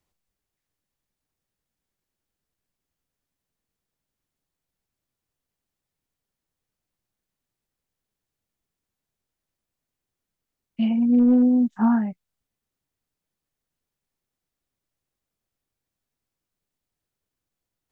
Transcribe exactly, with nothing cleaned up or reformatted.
ええ、はい。